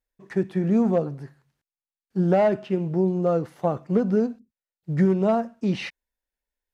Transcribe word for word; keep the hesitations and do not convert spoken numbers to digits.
kötülüğü vardır. Lakin bunlar farklıdır. Günah iş